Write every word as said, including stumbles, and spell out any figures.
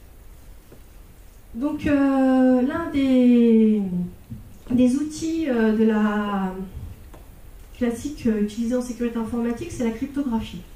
Donc euh, l'un des, des outils euh, de la classique euh, utilisée en sécurité informatique, c'est la cryptographie.